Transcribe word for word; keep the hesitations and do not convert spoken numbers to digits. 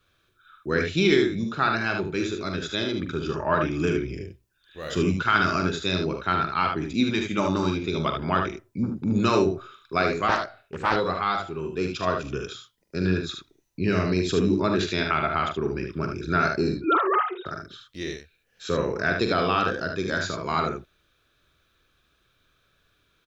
Where here, you kind of have a basic understanding because you're already living here. Right. So you kind of understand what kind of operates, even if you don't know anything about the market. You, you know, like if I if I go to the hospital, they charge you this, and it's you know what I mean. So you understand how the hospital makes money. It's not it's science. Yeah. So I think a lot of I think that's a lot of